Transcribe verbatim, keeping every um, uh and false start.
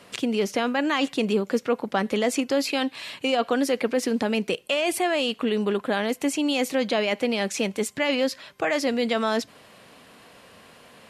Quindío Esteban Bernal, quien dijo que es preocupante la situación y dio a conocer que presuntamente ese vehículo involucrado en este siniestro ya había tenido accidentes previos, por eso envió un llamado